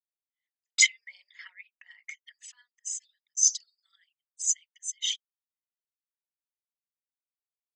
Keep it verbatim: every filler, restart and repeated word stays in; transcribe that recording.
Two men hurried back and found the cylinder still lying in the same position.